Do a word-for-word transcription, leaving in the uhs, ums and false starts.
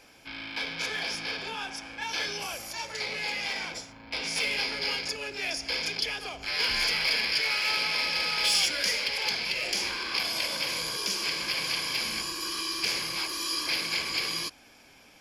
Christmas, everyone, every year. See everyone doing this together. Let's fucking go. Straight, yeah.